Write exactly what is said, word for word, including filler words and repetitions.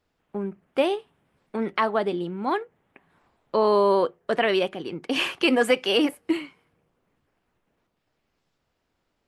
¿Un té? ¿Un agua de limón? ¿O otra bebida caliente? Que no sé qué es.